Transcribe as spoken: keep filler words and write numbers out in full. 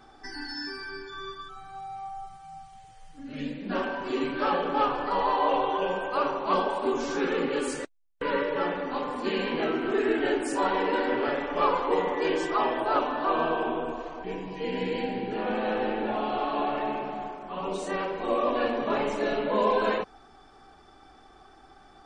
Aus der Boden weiß der Boden.